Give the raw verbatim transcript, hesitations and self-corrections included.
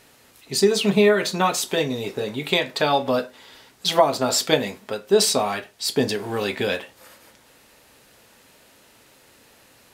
You see this one here? It's not spinning anything. You can't tell, but this rod's not spinning. But this side spins it really good.